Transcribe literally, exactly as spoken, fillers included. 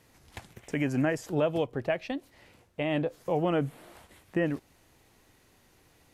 So it gives a nice level of protection. And I want to then